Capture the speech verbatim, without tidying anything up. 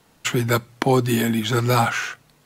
da podijeliš, da daš.